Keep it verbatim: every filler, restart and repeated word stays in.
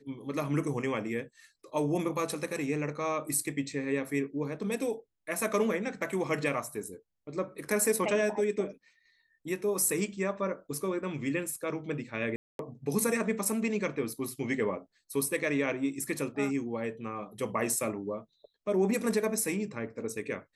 मतलब हम लोग की होने वाली है, तो अब वो मेरे को पता चलता है कि अरे ये लड़का इसके पीछे है या फिर वो है, तो मैं तो ऐसा करूंगा ही ना ताकि वो हट जाए रास्ते से। मतलब एक तरह से सोचा सही जाए तो बात ये तो है। ये तो सही किया, पर उसको एकदम विलेंस का रूप में दिखाया गया। बहुत सारे आदमी पसंद भी नहीं करते उसको उस मूवी के बाद, सोचते हैं कि अरे यार ये इसके चलते हाँ, ही हुआ है इतना, जो बाईस साल हुआ। पर वो भी अपना जगह पे सही था एक तरह से क्या।